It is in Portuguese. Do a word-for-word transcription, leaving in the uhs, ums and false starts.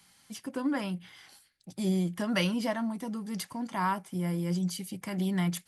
Médico também. E também gera muita dúvida de contrato, e aí a gente fica ali, né, tipo,